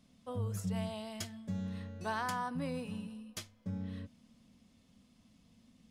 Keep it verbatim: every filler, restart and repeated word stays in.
Oh, stand by me.